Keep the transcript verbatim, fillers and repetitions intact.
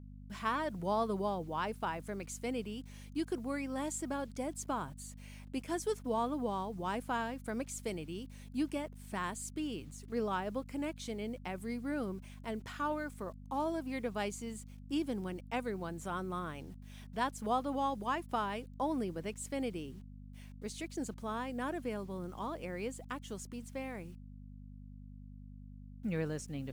had wall-to-wall Wi-Fi from Xfinity, you could worry less about dead spots. Because with wall-to-wall Wi-Fi from Xfinity, you get fast speeds, reliable connection in every room, and power for all of your devices, even when everyone's online. That's wall-to-wall Wi-Fi only with Xfinity. Restrictions apply, not available in all areas. Actual speeds vary. You're listening to